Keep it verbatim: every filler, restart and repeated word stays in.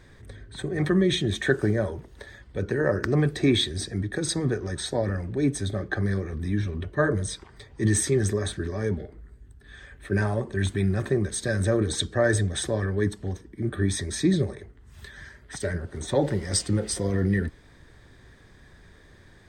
So information is trickling out, but there are limitations, and because some of it, like slaughter and weights, is not coming out of the usual departments, it is seen as less reliable. For now, there's been nothing that stands out as surprising, with slaughter and weights both increasing seasonally. Steiner Consulting estimates slaughter near